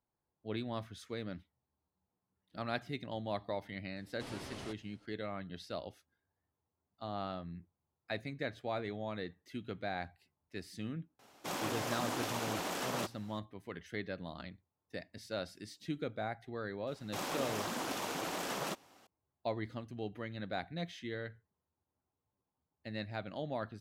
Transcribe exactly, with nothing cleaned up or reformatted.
What do you want for Swayman? I'm not taking Omar off your hands. That's a situation you created on yourself. Um, I think that's why they wanted Tuukka back this soon, because now it's almost, almost a month before the trade deadline to assess, is Tuukka back to where he was? And if so, are we comfortable bringing it back next year and then having Omar? Because